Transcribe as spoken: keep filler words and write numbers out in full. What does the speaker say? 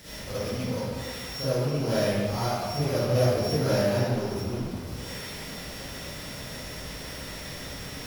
theo những người khi là theo cái người